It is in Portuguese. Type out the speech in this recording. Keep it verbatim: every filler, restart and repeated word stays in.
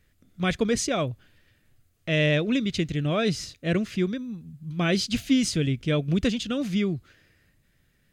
mais comercial. É, Um Limite Entre Nós era um filme mais difícil ali, que muita gente não viu.